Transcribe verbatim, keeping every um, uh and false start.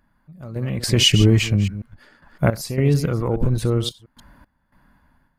A Linux distribution, a series of open source